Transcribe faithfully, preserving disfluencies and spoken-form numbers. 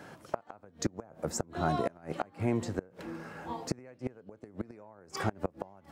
of a duet of some kind, and I, I came to the to the idea that what they really are is kind of a vaudeville.